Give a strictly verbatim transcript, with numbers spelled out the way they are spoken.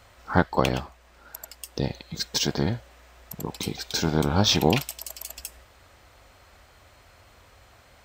할 거예요. 네, 익스트루드 이렇게 익스트루드를 하시고